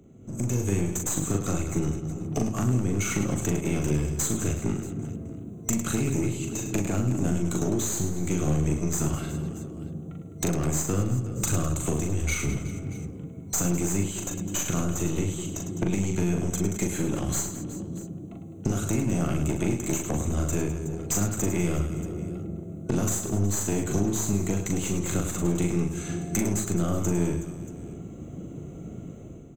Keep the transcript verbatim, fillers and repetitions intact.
in der Welt zu verbreiten, um alle Menschen auf der Erde zu retten. Die Predigt begann in einem großen, geräumigen Saal. Der Meister trat vor die Menschen. Sein Gesicht strahlte Licht, Liebe und Mitgefühl aus. Nachdem er ein Gebet gesprochen hatte, sagte er: Lasst uns der großen göttlichen Kraft huldigen, die uns Gnade